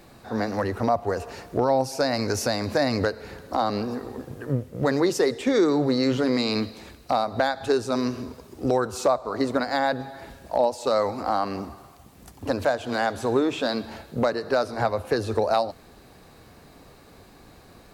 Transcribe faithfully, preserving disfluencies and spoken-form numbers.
And what do you come up with? We're all saying the same thing, but um, when we say two, we usually mean uh, baptism, Lord's Supper. He's going to add also um, confession and absolution, but it doesn't have a physical element.